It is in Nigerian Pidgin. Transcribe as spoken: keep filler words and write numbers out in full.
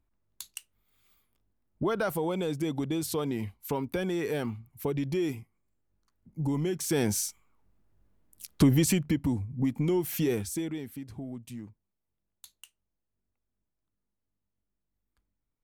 Weather for Wednesday go dey sunny from ten a m for the day go make sense to visit people with no fear say rain fit hold you.